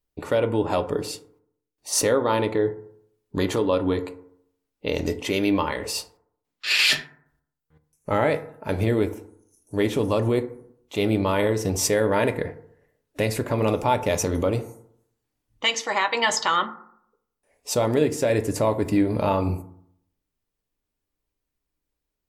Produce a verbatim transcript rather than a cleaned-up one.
incredible helpers, Sarah Reiniger, Rachel Ludwig, and Jamie Myers. All right, I'm here with Rachel Ludwig, Jamie Myers, and Sarah Reiniger. Thanks for coming on the podcast, everybody. Thanks for having us, Tom. So I'm really excited to talk with you. Um,